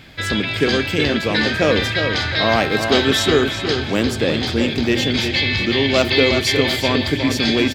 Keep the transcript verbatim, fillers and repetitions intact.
Some of the killer cams on the coast. All right, let's go to the surf. Wednesday, clean conditions, little leftover, still fun. Could be some waste.